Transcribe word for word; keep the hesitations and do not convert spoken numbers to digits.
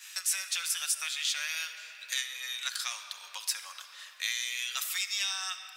נציין צ'לסי רצתה שישאר, לקחה אותו ברצלונה. רפיניה